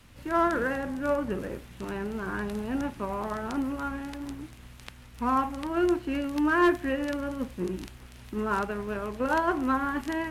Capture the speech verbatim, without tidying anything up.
your red rosy lips when I'm in a foreign land. Papa will chew my pretty little feet, Mother will glove my hair.